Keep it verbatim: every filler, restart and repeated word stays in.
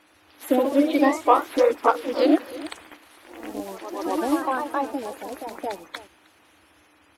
So would you guys spot for pot for dinner? 我们把饭菜的小小馅